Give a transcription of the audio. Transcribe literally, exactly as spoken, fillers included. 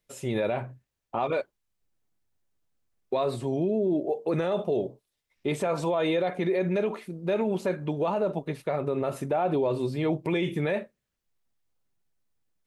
Assim, né? Era? Ah, o azul. o- o- Não, pô. Esse azul aí era aquele. é, Não era o, que- não era o set do guarda, porque ele ficava andando na cidade, o azulzinho, é o plate, né?